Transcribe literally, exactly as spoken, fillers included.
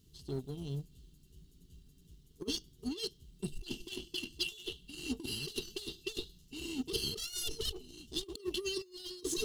Still going.